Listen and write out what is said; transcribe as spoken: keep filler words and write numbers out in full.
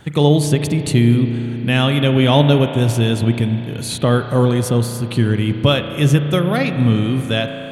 Goal sixty-two. Now, you know, we all know what this is. We can start early Social Security, but is it the right move that